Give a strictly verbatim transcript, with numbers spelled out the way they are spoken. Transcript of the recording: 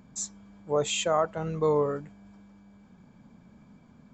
was shot on board.